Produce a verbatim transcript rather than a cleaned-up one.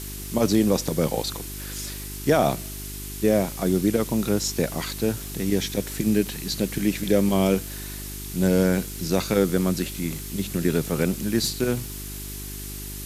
Mal sehen, was dabei rauskommt. Ja, der Ayurveda-Kongress, der achte, der hier stattfindet, ist natürlich wieder mal eine Sache, wenn man sich die nicht nur die Referentenliste